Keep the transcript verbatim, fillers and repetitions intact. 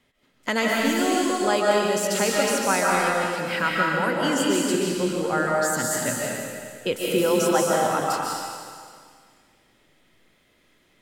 And I feel like this type of spiraling can happen more easily to people who are sensitive. It feels like a lot.